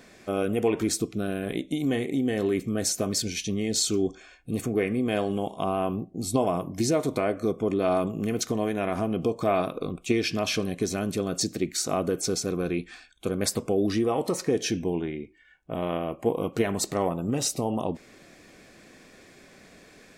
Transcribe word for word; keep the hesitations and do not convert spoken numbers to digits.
neboli prístupné e-maily v mesta, myslím, že ešte nie sú, nefunguje im e-mail, no a znova, vyzerá to tak, podľa nemeckého novinára Hanne Böcker tiež našiel nejaké zraniteľné Citrix á dé cé servery, ktoré mesto používa. Otázka je, či boli uh, po, priamo spravované mestom, alebo